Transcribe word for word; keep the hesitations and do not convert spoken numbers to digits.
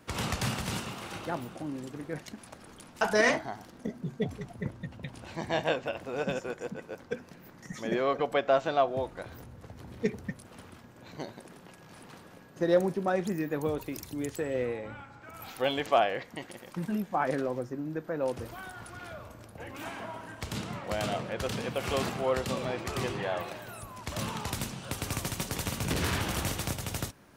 Ya mo kong ni dito. Ate. Me dio copetazo en la boca. Sería mucho más difícil este juego si tuviese Friendly Fire. Friendly Fire, loco, sería un despelote. Bueno, estos, estos close quarters son más difíciles que el diablo.